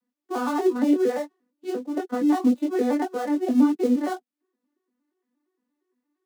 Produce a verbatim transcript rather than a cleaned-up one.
பால் மணிக்குள்ள என் கூட கண்ணா முச்சி விளையாட வரவே மாட்டேங்கிறா.